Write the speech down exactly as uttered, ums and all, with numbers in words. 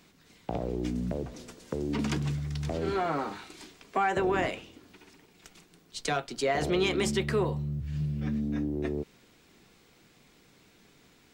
Oh, by the way, did you talk to Jasmine yet, Mister Cool?